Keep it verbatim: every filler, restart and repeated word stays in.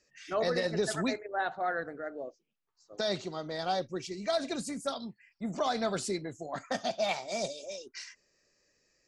Nobody and then this week, made me laugh harder than Greg Wilson. So. Thank you, my man. I appreciate it. You guys are going to see something you've probably never seen before.